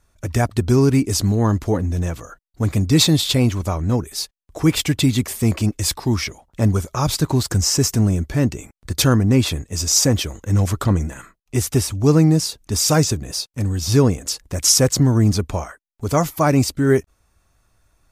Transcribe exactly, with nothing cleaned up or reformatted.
Adaptability is more important than ever. When conditions change without notice, quick strategic thinking is crucial. And with obstacles consistently impending, determination is essential in overcoming them. It's this willingness, decisiveness, and resilience that sets Marines apart. With our fighting spirit,